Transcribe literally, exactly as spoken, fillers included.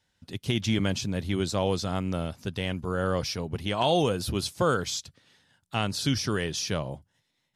K G mentioned that he was always on the, the Dan Barreiro show, but he always was first on Souchere's show.